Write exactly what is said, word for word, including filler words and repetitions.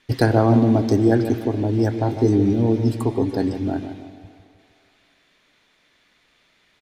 Está grabando material que formaría parte de un nuevo disco con Talisman.